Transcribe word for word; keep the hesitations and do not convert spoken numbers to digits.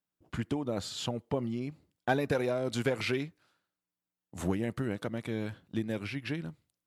plutôt dans son pommier, à l'intérieur du verger. Vous voyez un peu hein, comment que l'énergie que j'ai là?